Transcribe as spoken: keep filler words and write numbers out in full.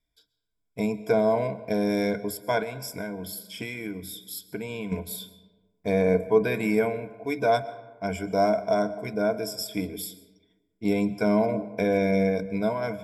Então, é, os parentes, né, os tios, os primos, é, poderiam cuidar, ajudar a cuidar desses filhos. E então, é, não havia